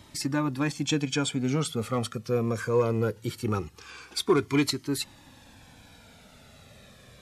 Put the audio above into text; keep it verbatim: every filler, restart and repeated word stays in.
си дават двайсет и четири часови дежурства в ромската махала на Ихтиман. Според полицията си